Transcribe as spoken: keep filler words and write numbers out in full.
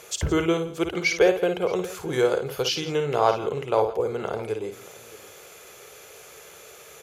Höhle wird im Spätwinter und Frühjahr in verschiedenen Nadel- und Laubbäumen angelegt.